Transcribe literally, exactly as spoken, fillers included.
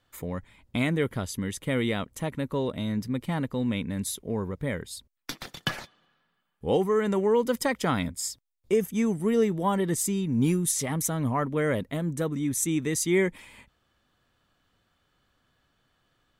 for and their customers carry out technical and mechanical maintenance or repairs. Over in the world of tech giants, if you really wanted to see new Samsung hardware at M W C this year,